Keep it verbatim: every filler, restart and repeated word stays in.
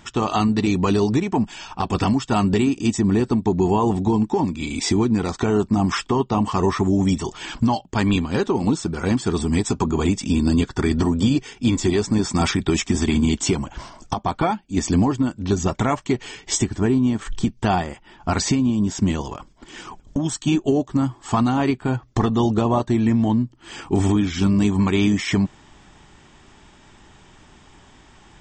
что Андрей болел гриппом, а потому что Андрей этим летом побывал в Гонконге и сегодня расскажет нам, что там хорошего увидел. Но помимо этого мы собираемся, разумеется, поговорить и на некоторые другие интересные с нашей точки зрения темы. А пока, если можно, для затравки стихотворение «В Китае» Арсения Несмелого. Узкие окна, фонарика, продолговатый лимон, выжженный в мреющем